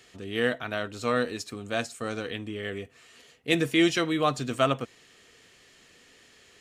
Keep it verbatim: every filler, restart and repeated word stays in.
the year, and our desire is to invest further in the area. In the future, we want to develop a